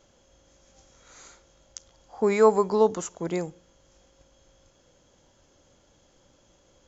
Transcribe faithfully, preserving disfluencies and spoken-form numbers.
хуевый глобус курил